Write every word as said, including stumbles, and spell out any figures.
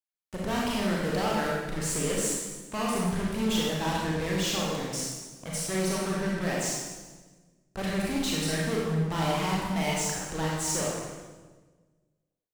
The black hair of the daughter, Perseus, falls in profusion about her bare shoulders, and sprays over her breast, but her features are hidden by a half mask of black silk.